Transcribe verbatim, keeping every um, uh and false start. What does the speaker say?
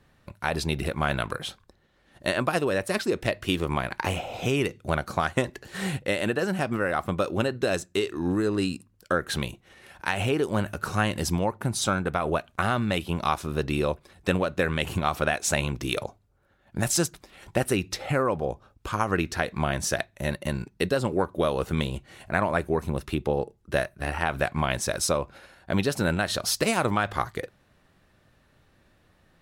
I just need to hit my numbers. And by the way, that's actually a pet peeve of mine. I hate it when a client, and it doesn't happen very often, but when it does, it really irks me. I hate it when a client is more concerned about what I'm making off of a deal than what they're making off of that same deal. And that's just, that's a terrible poverty type mindset. And, and it doesn't work well with me. And I don't like working with people that, that have that mindset. So, I mean, just in a nutshell, stay out of my pocket.